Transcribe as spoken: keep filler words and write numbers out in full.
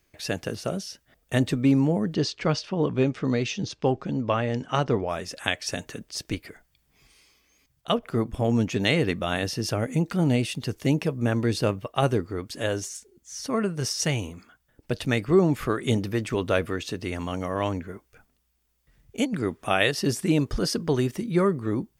accent as us, and to be more distrustful of information spoken by an otherwise accented speaker. Outgroup homogeneity bias is our inclination to think of members of other groups as sort of the same, but to make room for individual diversity among our own group. In-group bias is the implicit belief that your group